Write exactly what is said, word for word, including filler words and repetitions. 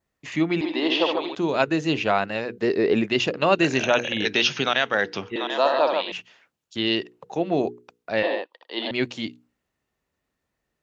O filme ele deixa muito a desejar, né? De, ele deixa, não a desejar é, de... Ele deixa o final em aberto. Exatamente. Que como é, ele meio que